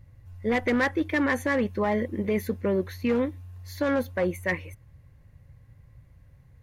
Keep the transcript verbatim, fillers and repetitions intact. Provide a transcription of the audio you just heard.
La temática más habitual de su producción son los paisajes.